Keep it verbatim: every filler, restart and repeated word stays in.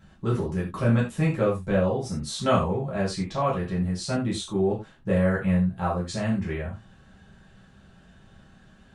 Little did Clement think of bells and snow as he taught it in his Sunday school there in Alexandria.